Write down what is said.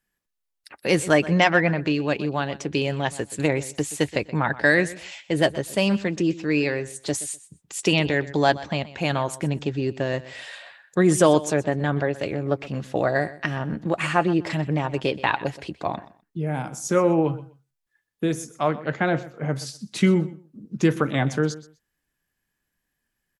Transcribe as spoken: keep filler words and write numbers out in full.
is like never going to be what you want it to be unless it's very specific markers. Is that the same for D three, or is just standard blood plant panels going to give you the results or the numbers that you're looking for? Um, how do you kind of navigate that with people? Yeah. So this, I'll, I kind of have two different answers.